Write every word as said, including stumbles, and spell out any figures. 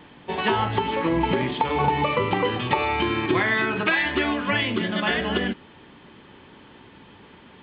Johnson's grocery store, where the banjos ring and the mandolin